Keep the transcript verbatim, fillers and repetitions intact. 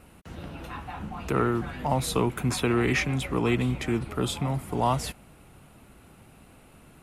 There are also considerations relating to the personal philosophy